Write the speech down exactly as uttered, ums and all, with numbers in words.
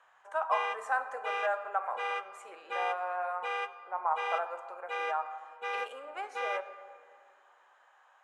Ho presente quel, quella ma- mm, sì, il- la mappa, la cartografia, e invece